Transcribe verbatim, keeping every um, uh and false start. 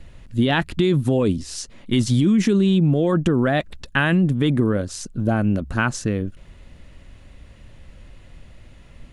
The active voice is usually more direct and vigorous than the passive.